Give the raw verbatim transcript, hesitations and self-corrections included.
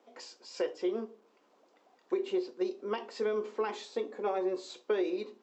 setting, which is the maximum flash synchronizing speed